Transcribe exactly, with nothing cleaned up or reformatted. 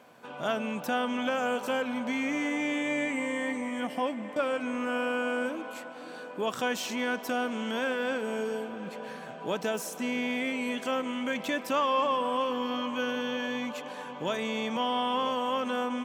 أن تملأ قلبي حبا لك وخشية منك وتصديقا بكتابك وإيمانا